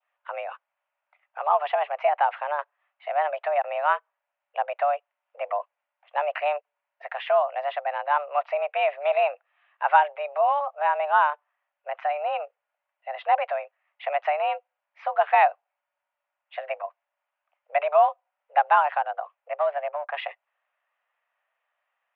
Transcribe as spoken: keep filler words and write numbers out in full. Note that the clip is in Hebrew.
אמירה. מאמר אור ושמש מציע את ההבחנה שבין הביטוי אמירה לביטוי דיבור. בשני מקרים זה קשור לזה שבן אדם מוציא מפיו מילים, אבל דיבור ואמירה מציינים, אלה שני ביטויים שמציינים סוג אחר של דיבור. בדיבור, דבר אחד הדור. דיבור זה דיבור קשה.